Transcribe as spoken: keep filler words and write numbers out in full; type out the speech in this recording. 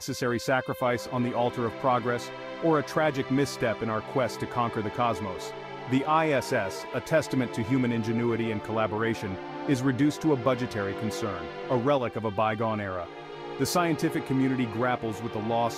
unnecessary sacrifice on the altar of progress, or a tragic misstep in our quest to conquer the cosmos. The I S S, a testament to human ingenuity and collaboration, is reduced to a budgetary concern, a relic of a bygone era. The scientific community grapples with the loss